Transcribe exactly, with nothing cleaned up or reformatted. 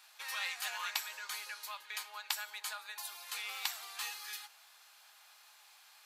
Right, and I give me the rhythm popping one time, it's having to feel.